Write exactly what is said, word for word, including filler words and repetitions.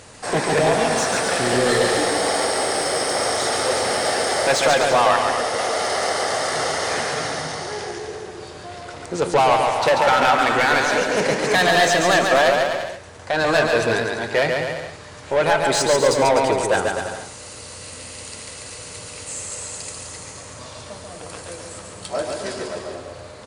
Let's try the flower. This is a flower Chet found out in the ground. It's, it's kind of nice and limp, right? Kind of limp, isn't it? Okay? Well, what happens if we slow those molecules down? What?